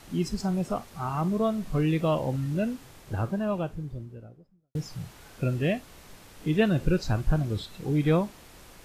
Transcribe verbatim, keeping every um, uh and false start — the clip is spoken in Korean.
이 세상에서 아무런 권리가 없는 나그네와 같은 존재라고 생각했습니다. 그런데 이제는 그렇지 않다는 것이죠. 오히려